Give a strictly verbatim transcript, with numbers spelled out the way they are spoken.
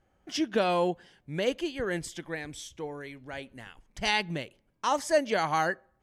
don't you go make it your Instagram story right now. Tag me. I'll send you a heart.